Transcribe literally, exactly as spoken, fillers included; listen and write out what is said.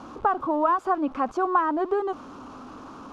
बारखौ आसारनि खाथियाव मानो दोनो?